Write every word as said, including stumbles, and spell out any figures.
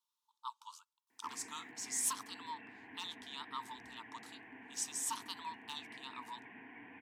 imposée. Parce que c'est certainement elle qui a inventé la poterie et c'est certainement elle qui a inventé